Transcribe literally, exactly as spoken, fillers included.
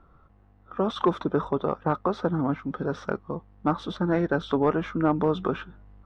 راست گفته به خدا، رقاصن همشون پدسگا، مخصوصا اگه دست و بالشون هم باز باشه.